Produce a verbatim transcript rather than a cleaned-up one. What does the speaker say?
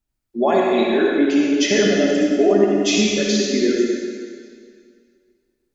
Whiteacre became chairman of the board and chief executive.